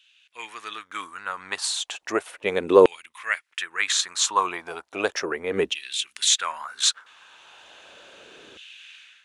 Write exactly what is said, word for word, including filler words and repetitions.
Over the lagoon, a mist drifting and low had crept, erasing slowly the glittering images of the stars.